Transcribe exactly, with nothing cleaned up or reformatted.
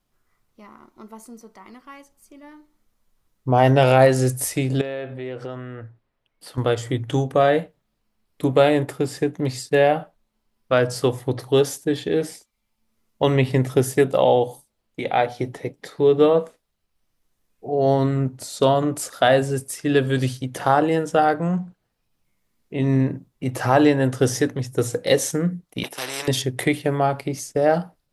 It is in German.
Ja, und was sind so deine Reiseziele? Meine Reiseziele wären zum Beispiel Dubai. Dubai interessiert mich sehr, weil es so futuristisch ist. Und mich interessiert auch die Architektur dort. Und sonst Reiseziele würde ich Italien sagen. In Italien interessiert mich das Essen. Die italienische Küche mag ich sehr.